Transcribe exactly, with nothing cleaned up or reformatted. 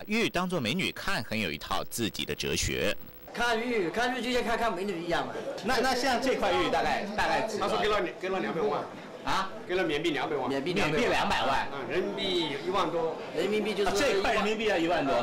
玉当作美女看，很有一套自己的哲学。看玉，看玉就像看看美女一样嘛。那那像这块玉大概大概值？他说给了给了两百万。啊，给了缅币两百万。缅币缅币两百万，嗯，人民币一万多。人民币就是、啊、这块人民币要一万多。